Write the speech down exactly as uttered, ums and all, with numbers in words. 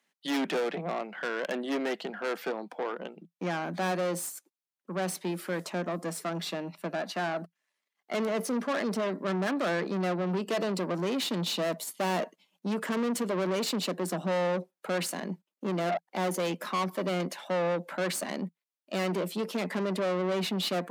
you doting on her and you making her feel important. Yeah, that is a recipe for total dysfunction for that child. And it's important to remember, you know, when we get into relationships, that you come into the relationship as a whole person, you know, as a confident whole person. And if you can't come into a relationship